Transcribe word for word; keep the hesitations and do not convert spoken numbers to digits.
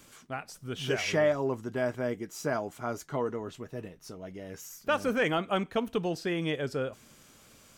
That's the shell. The shell of the death egg itself has corridors within it, so I guess... That's the thing. I'm I'm comfortable seeing it as a...